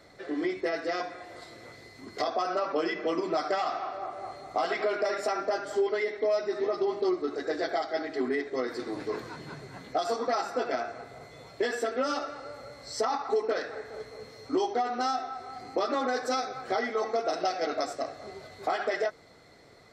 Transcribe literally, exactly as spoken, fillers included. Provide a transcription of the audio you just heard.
तुम्ही त्याच्या थापांना बळी पडू नका. अलीकडे काही सांगतात सोनं एक तोळा ते तुला दोन तोळे, त्याच्या काकाने ठेवले एक तोळ्याचे दोन तोळे. असं कुठं असतं का? हे सगळं साफ खोट आहे. लोकांना बनवण्याचा काही लोक धंदा करत असतात आणि त्याच्या